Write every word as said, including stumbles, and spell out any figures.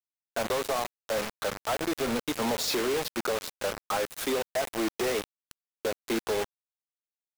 And those are, and, and I'm even, even more serious because uh, I feel every day that people